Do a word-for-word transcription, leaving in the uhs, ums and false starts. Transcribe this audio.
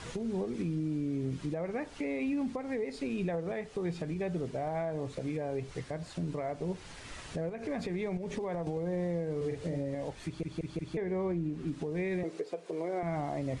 fútbol y, y la verdad es que he ido un par de veces y la verdad esto de salir a trotar o salir a despejarse un rato, la verdad es que me ha servido mucho para poder eh, oxigenar y, y poder empezar con nueva energía.